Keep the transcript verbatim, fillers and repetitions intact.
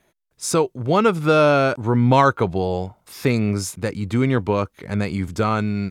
So one of the remarkable things that you do in your book and that you've done